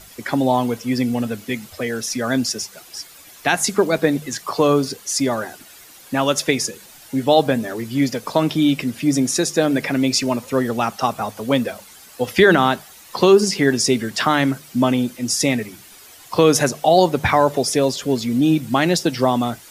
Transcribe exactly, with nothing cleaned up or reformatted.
that come along with using one of the big player C R M systems. That secret weapon is closed C R M. Now, let's face it. We've all been there. We've used a clunky, confusing system that kind of makes you want to throw your laptop out the window. Well, fear not. Close is here to save your time, money, and sanity. Close has all of the powerful sales tools you need, minus the drama,